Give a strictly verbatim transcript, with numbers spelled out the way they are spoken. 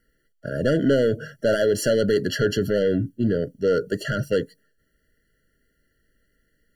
And I don't know that I would celebrate the Church of Rome, you know, the, the Catholic